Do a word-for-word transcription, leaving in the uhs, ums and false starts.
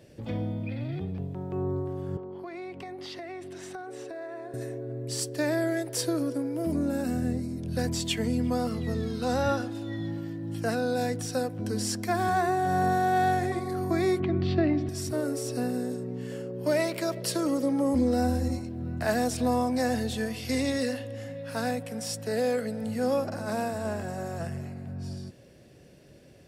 We can chase the sunset, stare into the moonlight. Let's dream of a love that lights up the sky. We can chase the sunset, wake up to the moonlight. As long as you're here, I can stare in your eyes.